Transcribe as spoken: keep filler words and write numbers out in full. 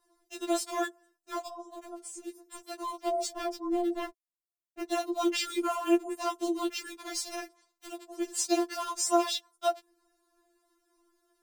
Again, luxury ride without the luxury price tag, and with Snapcom slash up.